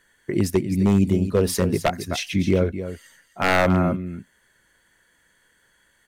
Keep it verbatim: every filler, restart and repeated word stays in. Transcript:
it is that you need, and you've got to send it back to the studio. Um,